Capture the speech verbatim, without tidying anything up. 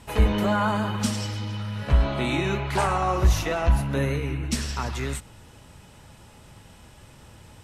You call the shots, babe. I just